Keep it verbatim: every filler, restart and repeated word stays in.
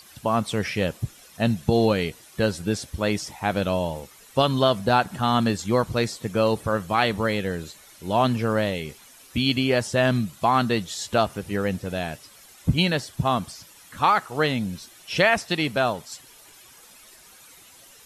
sponsorship, and boy, does this place have it all. Fun Love dot com is your place to go for vibrators, lingerie, B D S M bondage stuff if you're into that, penis pumps, cock rings, chastity belts,